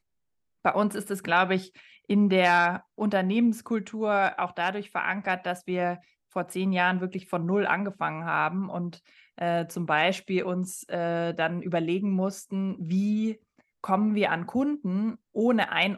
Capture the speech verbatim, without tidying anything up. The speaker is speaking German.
Bei uns ist es, glaube ich, in der Unternehmenskultur auch dadurch verankert, dass wir vor zehn Jahren wirklich von null angefangen haben und äh, zum Beispiel uns äh, dann überlegen mussten, wie kommen wir an Kunden, ohne ein